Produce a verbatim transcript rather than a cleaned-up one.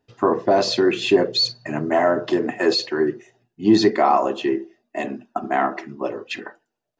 Professorships in American History, Musicology, and American Literature.